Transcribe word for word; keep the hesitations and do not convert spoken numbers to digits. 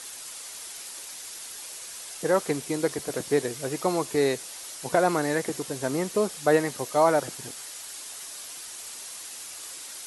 Creo que entiendo a qué te refieres. Así como que busca la manera que tus pensamientos vayan enfocados a la respiración.